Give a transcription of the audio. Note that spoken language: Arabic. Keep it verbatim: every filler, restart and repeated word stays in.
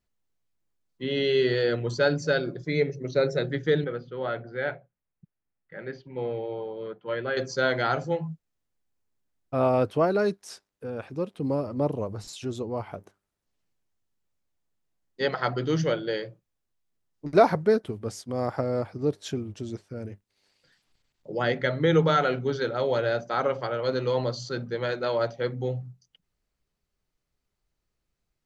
في مسلسل، في مش مسلسل، في فيلم بس هو أجزاء، كان اسمه توايلايت ساجا، عارفه؟ آه توايلايت. آه حضرته م- مرة بس جزء واحد. ايه، ما حبيتوش ولا ايه؟ لا حبيته بس ما ح- حضرتش الجزء الثاني. وهيكملوا بقى على الجزء الأول، هتتعرف على الواد اللي هو مصاص الدماء ده وهتحبه.